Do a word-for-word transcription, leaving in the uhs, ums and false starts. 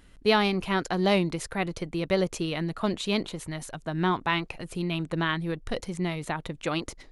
The Iron Count alone discredited the ability and the conscientiousness of the mountebank, as he named the man who had put his nose out of joint.